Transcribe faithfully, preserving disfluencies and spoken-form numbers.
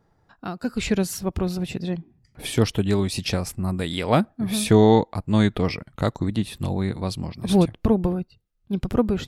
А как еще раз вопрос звучит, Жень? Все, что делаю сейчас, надоело. Угу. Все одно и то же. Как увидеть новые возможности? Вот, пробовать. Не попробуешь,